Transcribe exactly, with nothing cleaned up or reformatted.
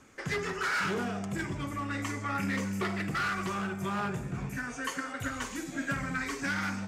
Body, body.